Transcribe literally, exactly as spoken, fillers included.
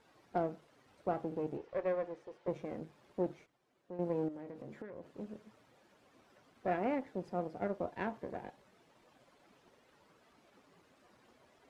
of slapping babies, or there was a suspicion, which really might have been true. Mm-hmm. But I actually saw this article after that.